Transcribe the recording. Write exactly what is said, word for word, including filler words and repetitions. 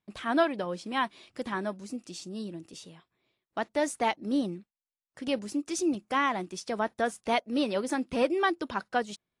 단어를 넣으시면 그 단어 무슨 뜻이니? 이런 뜻이에요. What does that mean? 그게 무슨 뜻입니까? 라는 뜻이죠. What does that mean? 여기선 that만 또 바꿔주시